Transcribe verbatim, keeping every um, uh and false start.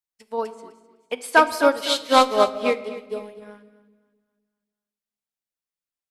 voices, and some sort of struggle appeared to be going on.